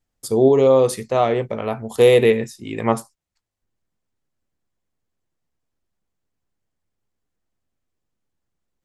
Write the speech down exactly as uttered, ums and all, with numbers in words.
seguro, si estaba bien para las mujeres y demás.